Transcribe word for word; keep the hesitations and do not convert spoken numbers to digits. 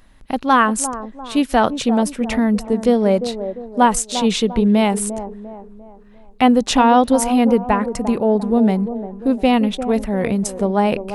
At last, she felt she must return to the village, lest she should be missed. And the child was handed back to the old woman, who vanished with her into the lake.